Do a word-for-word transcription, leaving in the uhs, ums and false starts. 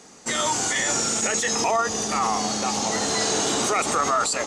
Go, man. Touch it hard. Oh, not hard. Thrust reverse it.